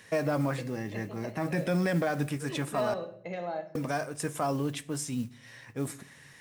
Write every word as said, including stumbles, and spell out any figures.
É, da morte do Ed agora. Eu tava tentando lembrar do que, que você tinha falado. Não, relaxa. Lembrar, você falou, tipo assim, eu